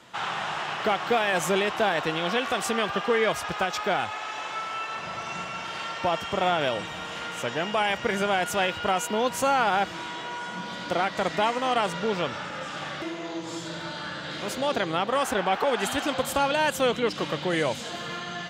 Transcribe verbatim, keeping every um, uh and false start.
Какая залетает. И неужели там Семен Кокуев с пятачка подправил? Сагамбаев призывает своих проснуться. Трактор давно разбужен. Ну, смотрим, наброс Рыбакова действительно подставляет свою клюшку Кокуев.